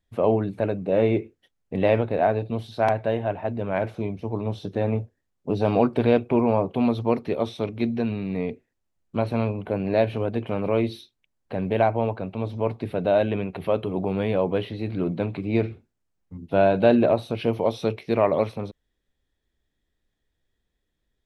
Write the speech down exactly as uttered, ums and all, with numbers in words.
في أول ثلاث دقايق. اللعيبة كانت قعدت نص ساعة تايهة لحد ما عرفوا يمسكوا النص تاني. وزي ما قلت غياب تور- توماس بارتي أثر جدا، إن مثلا كان لاعب شبه ديكلان رايس كان بيلعب هو مكان توماس بارتي، فده أقل من كفاءته الهجومية أو باش يزيد لقدام كتير. فده اللي أثر، شايفه أثر كتير على أرسنال.